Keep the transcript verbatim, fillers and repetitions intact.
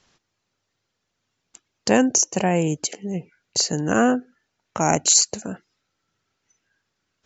тент строительный цена качество